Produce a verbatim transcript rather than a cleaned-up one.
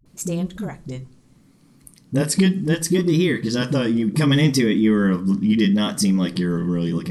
Stand corrected. That's good. That's good to hear, because I thought you coming into it, you were you did not seem like you were really looking